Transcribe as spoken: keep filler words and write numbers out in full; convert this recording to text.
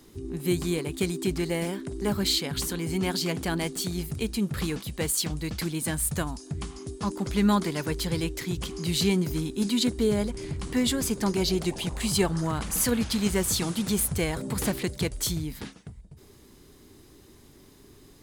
Veiller à la qualité de l'air, la recherche sur les énergies alternatives est une préoccupation de tous les instants. En complément de la voiture électrique, du G N V et du G P L, Peugeot s'est engagé depuis plusieurs mois sur l'utilisation du diester pour sa flotte captive.